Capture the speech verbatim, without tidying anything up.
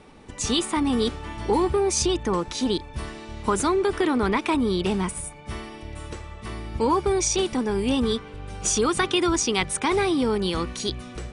小さめにオーブンシートを切り、保存袋の中に入れます。オーブンシートの上に塩鮭同士がつかないように置き、